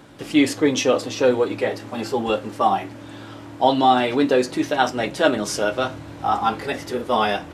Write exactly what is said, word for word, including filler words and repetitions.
A few screenshots to show you what you get when it's all working fine. On my Windows two thousand eight terminal server, uh, I'm connected to it via